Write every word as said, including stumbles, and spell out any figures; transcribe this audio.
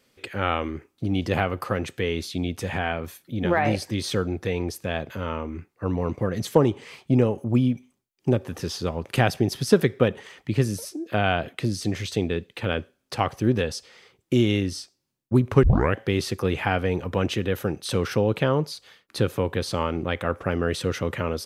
um, you need to have a Crunchbase. You need to have, you know, right. these, these certain things that um, are more important. It's funny, you know, we, not that this is all Caspian specific, but because it's, uh, because it's interesting to kind of talk through this, is we put work basically having a bunch of different social accounts to focus on. Like our primary social account is